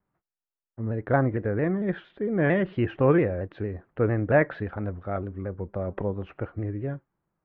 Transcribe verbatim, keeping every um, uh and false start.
Αμερικάνικη εταιρεία είναι, είναι, έχει ιστορία, έτσι. Το ενενήντα έξι είχαν βγάλει, βλέπω, τα πρώτα τους παιχνίδια.